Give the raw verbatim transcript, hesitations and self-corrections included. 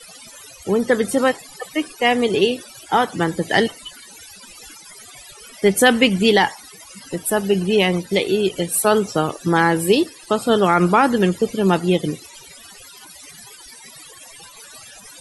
وانت بتسيبها تتسبك تعمل ايه؟ اه ما انت تقلب. تتسبك دي لا، تتسبك دي يعني تلاقي الصلصة مع الزيت فصلوا عن بعض من كتر ما بيغلي.